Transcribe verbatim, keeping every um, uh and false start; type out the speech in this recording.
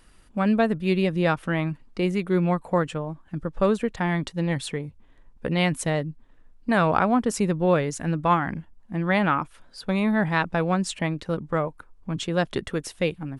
Won by the beauty of the offering, Daisy grew more cordial and proposed retiring to the nursery, but Nan said, "No, I want to see the boys and the barn," and ran off, swinging her hat by one string till it broke when she left it to its fate on the